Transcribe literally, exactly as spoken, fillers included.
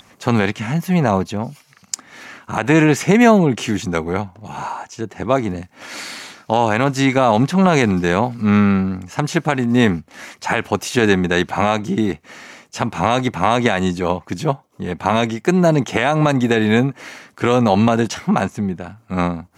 저는 왜 이렇게 한숨이 나오죠? 아들을 세 명을 키우신다고요? 와, 진짜 대박이네. 어, 에너지가 엄청나겠는데요. 음, 삼칠팔이 님, 잘 버티셔야 됩니다. 이 방학이, 참 방학이 방학이 아니죠. 그죠? 예, 방학이 끝나는 개학만 기다리는 그런 엄마들 참 많습니다. 어.